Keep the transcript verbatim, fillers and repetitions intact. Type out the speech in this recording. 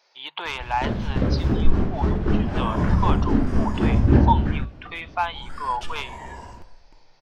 一队来自精英护龙军的特种部队奉命推翻一个为